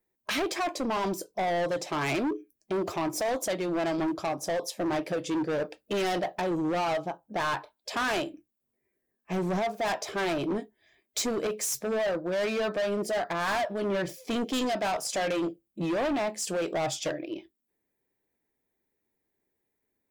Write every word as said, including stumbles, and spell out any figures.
I talk to moms all the time in consults. I do one-on-one consults for my coaching group, and I love that time. I love that time to explore where your brains are at when you're thinking about starting your next weight loss journey.